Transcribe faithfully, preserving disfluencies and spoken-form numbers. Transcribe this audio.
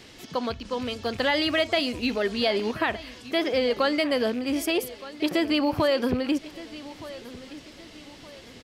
como tipo me encontré la libreta y, y volví a dibujar. Este es el Golden de dos mil dieciséis y este es dibujo de dos mil dieciséis.